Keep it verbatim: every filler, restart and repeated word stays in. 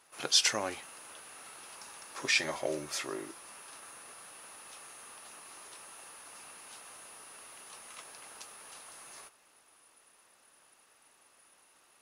Let's try pushing a hole through.